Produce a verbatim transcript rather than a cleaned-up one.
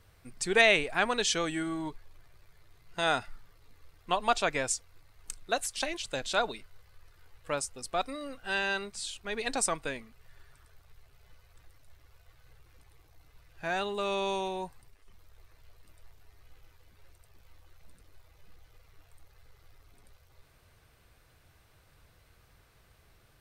Today I want to show you... Huh. Not much, I guess. Let's change that, shall we? Press this button and maybe enter something. Hello...